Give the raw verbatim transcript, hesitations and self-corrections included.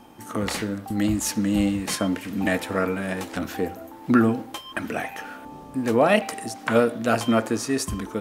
because it means me something natural I can feel. Blue and black. The white is, uh, does not exist because